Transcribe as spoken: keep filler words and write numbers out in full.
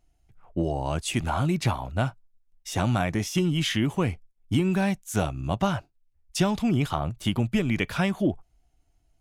我去哪里找呢？想买的心仪实惠，应该怎么办？交通银行提供便利的开户